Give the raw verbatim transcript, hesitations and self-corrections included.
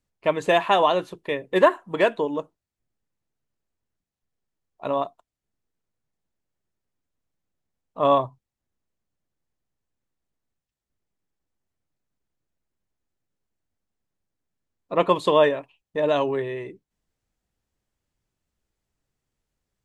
كمساحة وعدد سكان، ايه ده بجد والله. انا اه رقم صغير يا لهوي.